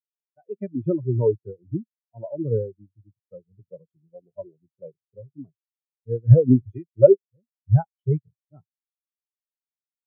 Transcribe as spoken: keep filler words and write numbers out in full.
Ja, ik heb hem zelf nog nooit uh, ontmoet. Alle anderen die ik heb gesproken, heb ik wel eens in de wandelgangen op dit verleden gesproken. Maar uh, heel nieuw gezicht, leuk. Hè? Ja, zeker. Ja.